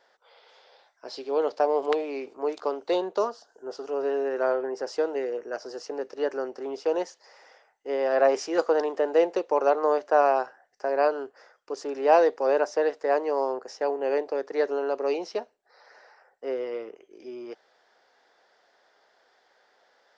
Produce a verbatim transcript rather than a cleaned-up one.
Así que bueno, estamos muy, muy contentos, nosotros desde la organización de la Asociación de Triatlón Trimisiones, eh, agradecidos con el intendente por darnos esta, esta gran posibilidad de poder hacer este año, aunque sea un evento de triatlón en la provincia. Eh, y